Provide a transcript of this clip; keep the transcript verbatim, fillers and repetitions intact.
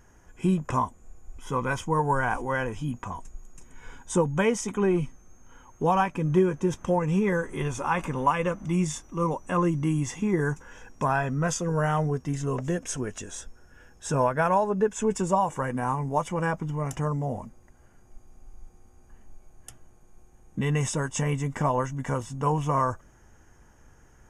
heat pump. So that's where we're at. We're at a heat pump. So basically what I can do at this point here is I can light up these little L E Ds here by messing around with these little dip switches. So I got all the dip switches off right now, and watch what happens when I turn them on. And then they start changing colors because those are